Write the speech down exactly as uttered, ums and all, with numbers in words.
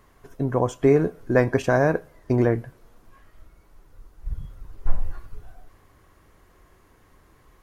He lives in Rochdale, Lancashire, England.